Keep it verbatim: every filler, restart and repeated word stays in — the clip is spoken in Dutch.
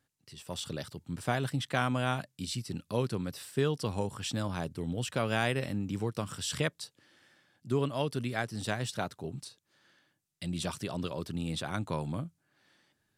Het is vastgelegd op een beveiligingscamera. Je ziet een auto met veel te hoge snelheid door Moskou rijden. En die wordt dan geschept door een auto die uit een zijstraat komt. En die zag die andere auto niet eens aankomen.